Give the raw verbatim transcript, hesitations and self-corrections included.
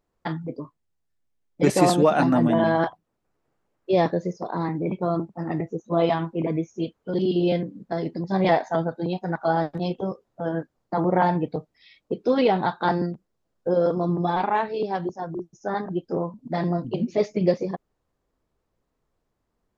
gitu. Jadi kalau Kesiswaan misalkan ada namanya. ya kesiswaan. Jadi kalau misalkan ada siswa yang tidak disiplin, entah itu misalnya ya salah satunya kenakalannya itu eh, tawuran gitu. Itu yang akan eh, memarahi habis-habisan gitu dan Mhm. menginvestigasi